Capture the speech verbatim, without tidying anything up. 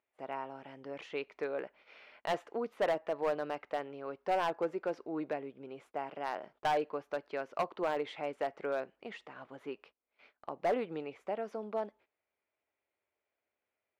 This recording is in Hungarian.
messze áll a rendőrségtől. Ezt úgy szerette volna megtenni, hogy találkozik az új belügyminiszterrel, tájékoztatja az aktuális helyzetről, és távozik. A belügyminiszter azonban